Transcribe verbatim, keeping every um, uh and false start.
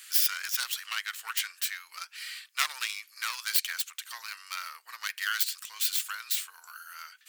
It's, uh, it's absolutely my good fortune to uh, not only know this guest, but to call him uh, one of my dearest and closest friends for uh,